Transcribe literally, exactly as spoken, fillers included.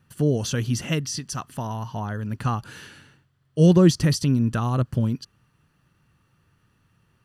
four, so his head sits up far higher in the car. All those testing and data points